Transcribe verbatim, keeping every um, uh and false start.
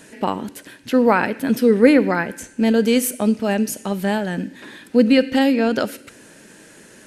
part to write and to rewrite melodies on poems of Verlaine would be a period of